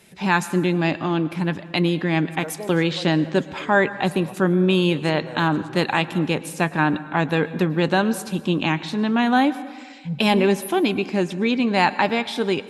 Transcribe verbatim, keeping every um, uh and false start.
past and doing my own kind of Enneagram exploration, the part I think for me that um, that I can get stuck on are the the rhythms taking action in my life. And it was funny because reading that, I've actually